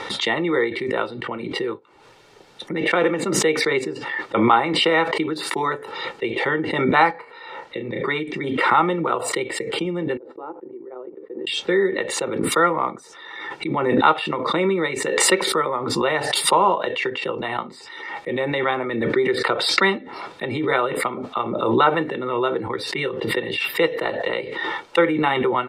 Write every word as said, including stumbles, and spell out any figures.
It's January two thousand twenty-two. And they tried him in some stakes races. The Mine Shaft, he was fourth. They turned him back in the Grade three Commonwealth Stakes at Keeneland in the flop, and he rallied to finish third at seven furlongs. He won an optional claiming race at six furlongs last fall at Churchill Downs. And then they ran him in the Breeders' Cup Sprint, and he rallied from um, eleventh in an eleven-horse field to finish fifth that day, thirty-nine to one.